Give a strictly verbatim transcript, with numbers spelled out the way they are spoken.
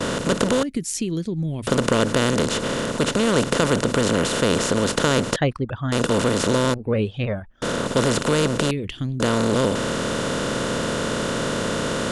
but the boy could see little more from the broad bandage, which barely covered the prisoner's face and was tied tightly behind over his long gray hair, while his gray beard hung down low.